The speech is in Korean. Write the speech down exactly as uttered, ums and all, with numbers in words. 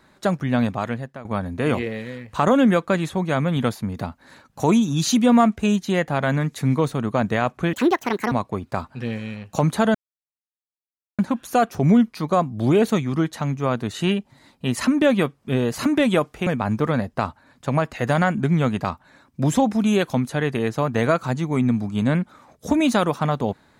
장 분량의 말을 했다고 하는데요. 예. 발언을 몇 가지 소개하면 이렇습니다. 거의 이십여만 페이지에 달하는 증거 서류가 내 앞을 장벽처럼 가로막고 있다. 네. 검찰은 흡사 조물주가 무에서 유를 창조하듯이 삼백여, 삼백여 페이지를 만들어냈다. 정말 대단한 능력이다. 무소불위의 검찰에 대해서 내가 가지고 있는 무기는 호미자루 하나도 없다.